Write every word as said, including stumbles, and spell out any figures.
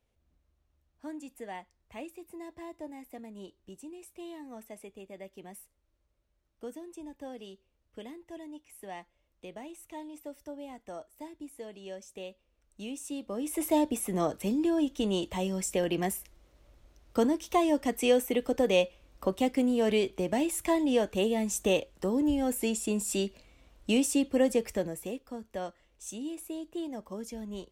本日は大切なパートナー様にビジネス提案をさせていただきます。ご存知の通り、プラントロニクスはデバイス管理ソフトウェアとサービスを利用して ユーシー ボイスサービスの全領域に対応しております。この機会を活用することで、顧客によるデバイス管理を提案して導入を推進し、ユーシー プロジェクトの成功と シーエスエーティー の向上に